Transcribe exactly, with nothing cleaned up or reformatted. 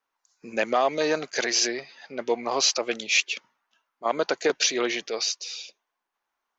Nemáme jen krizi nebo mnoho stavenišť; máme také příležitost.